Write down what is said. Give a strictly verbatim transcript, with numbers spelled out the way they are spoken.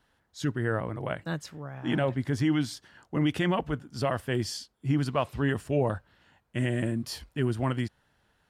superhero in a way. That's rad. You know, because he was, when we came up with Czarface, he was about three or four. And it was one of these